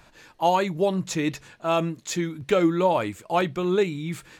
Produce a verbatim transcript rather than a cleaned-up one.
I wanted um, to go live. I believe